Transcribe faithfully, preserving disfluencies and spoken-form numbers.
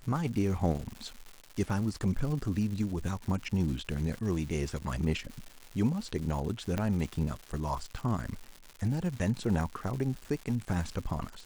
My dear Holmes, if I was compelled to leave you without much news during the early days of my mission, you must acknowledge that I'm making up for lost time, and that events are now crowding thick and fast upon us.